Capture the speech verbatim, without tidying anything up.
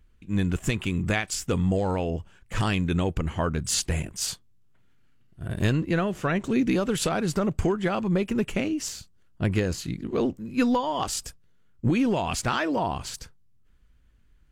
into thinking that's the moral, kind, and open-hearted stance. Uh, and, you know, frankly, the other side has done a poor job of making the case, I guess. You, well, you lost. We lost. I lost.